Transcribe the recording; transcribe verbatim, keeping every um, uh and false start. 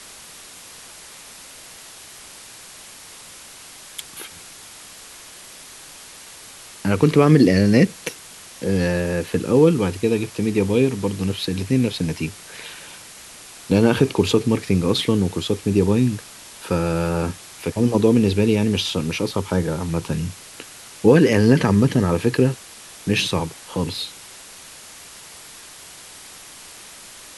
انا كنت بعمل اعلانات آه، في الاول، وبعد كده جبت ميديا باير برضو، نفس الاتنين نفس النتيجه. لان انا اخد كورسات ماركتينج اصلا وكورسات ميديا باينج. ف فكان الموضوع بالنسبه لي يعني مش مش اصعب حاجه عامه يعني. هو الاعلانات عامه على فكره مش صعبه خالص.